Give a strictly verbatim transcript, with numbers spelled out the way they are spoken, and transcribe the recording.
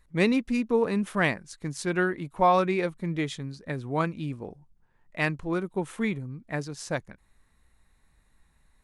Many people in France consider equality of conditions as one evil, and political freedom as a second.